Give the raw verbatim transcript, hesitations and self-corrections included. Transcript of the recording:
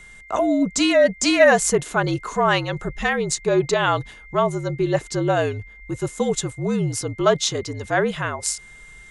"Oh, dear, dear," said Fanny, crying and preparing to go down rather than be left alone with the thought of wounds and bloodshed in the very house.